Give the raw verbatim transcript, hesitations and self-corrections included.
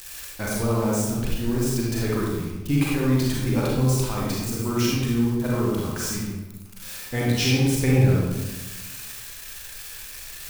as well as the purest integrity, he carried to the utmost height his aversion to heterodoxy. And James Bainham,